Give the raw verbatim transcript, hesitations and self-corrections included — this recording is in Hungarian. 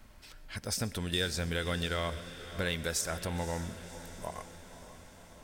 Hát azt nem tudom, hogy érzelmileg annyira beleinvestáltam magam